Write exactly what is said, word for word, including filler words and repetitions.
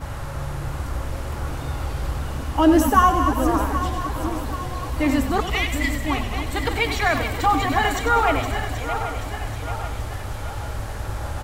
On the side of the garage, there's this little access point. Took a picture of it. Told you to put a screw in it.